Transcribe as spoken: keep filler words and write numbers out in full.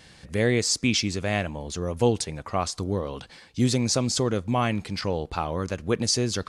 Various species of animals are revolting across the world, using some sort of mind control power that witnesses are